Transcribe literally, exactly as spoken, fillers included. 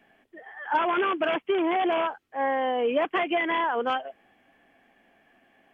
أنا برستي هلا يفهجنا